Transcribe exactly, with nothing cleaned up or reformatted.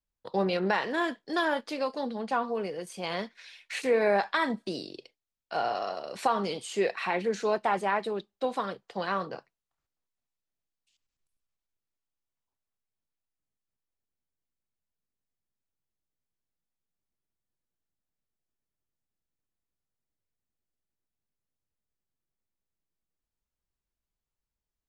我明白。那那这个共同账户里的钱是按笔呃放进去，还是说大家就都放同样的？